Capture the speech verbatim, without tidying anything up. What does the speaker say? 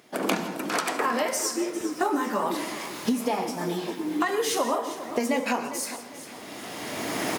Alice? Oh, my God. He's dead, Mummy. Are you sure? There's no parts.